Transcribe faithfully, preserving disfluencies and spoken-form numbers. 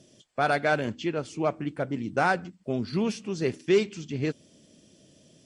para garantir a sua aplicabilidade com justos efeitos de responsabilidade